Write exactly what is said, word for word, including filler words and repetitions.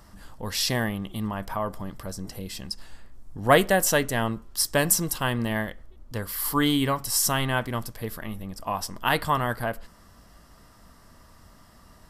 or sharing in my PowerPoint presentations. Write that site down, spend some time there. They're free, you don't have to sign up, you don't have to pay for anything. It's awesome. Icon Archive.